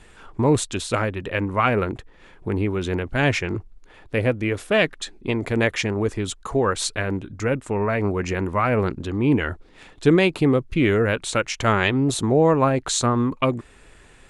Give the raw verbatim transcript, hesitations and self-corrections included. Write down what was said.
most decided and violent when he was in a passion, they had the effect, in connection with his coarse and dreadful language and violent demeanor, to make him appear at such times more like some ugly